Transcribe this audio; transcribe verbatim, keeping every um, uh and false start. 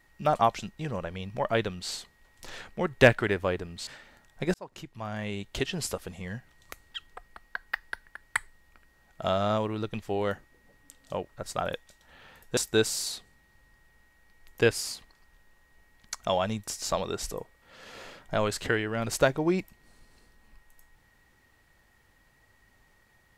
not option, you know what I mean, more items. More decorative items. I guess I'll keep my kitchen stuff in here. Uh, what are we looking for? Oh, that's not it. This, this, this. Oh, I need some of this though. I always carry around a stack of wheat.